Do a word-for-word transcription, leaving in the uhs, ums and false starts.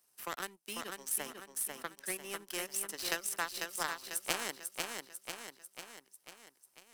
For unbeatable savings, from premium gifts to show-stopping flashes, and, and, and, and, and, and.